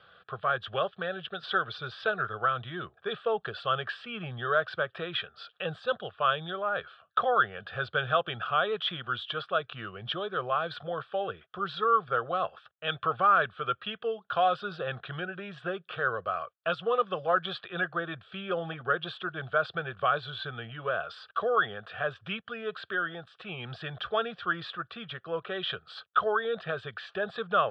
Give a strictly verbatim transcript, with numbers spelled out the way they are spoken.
provides wealth management services centered around you. They focus on exceeding your expectations and simplifying your life. Corient has been helping high achievers just like you enjoy their lives more fully, preserve their wealth, and provide for the people, causes, and communities they care about. As one of the largest integrated fee-only registered investment advisors in the U S, Corient has deeply experienced teams in twenty-three strategic locations. Corient has extensive knowledge